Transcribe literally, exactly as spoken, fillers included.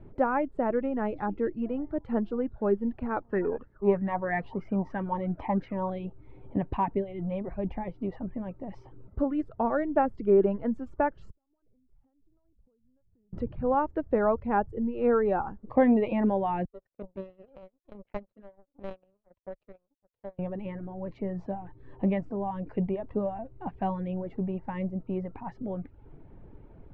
died Saturday night after eating potentially poisoned cat food. We have never actually seen someone intentionally in a populated neighborhood try to do something like this. Police are investigating and suspect to kill off the feral cats in the area. According to the animal laws, this could be an intentional maiming or torturing or killing of an animal, which is uh, against the law and could be up to a, a felony, which would be fines and fees if possible.